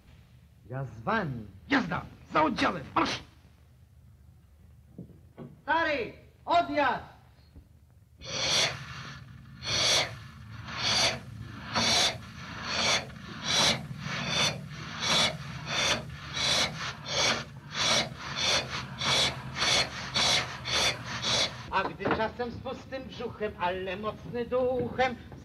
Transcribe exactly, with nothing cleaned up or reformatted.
Я з вами. Jazda! Za oddziałem! Marsz! Stary! Odjazd! A gdy czasem z pustym brzuchem, ale mocny duchem,